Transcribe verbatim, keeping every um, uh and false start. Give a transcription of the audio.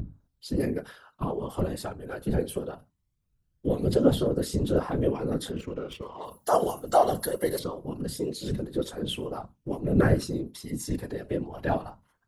是这个啊。我后来想明白，就像你说的，我们这个时候的心智还没完全成熟的时候，当我们到了隔辈的时候，我们的心智可能就成熟了，我们的耐心、脾气可能也被磨掉了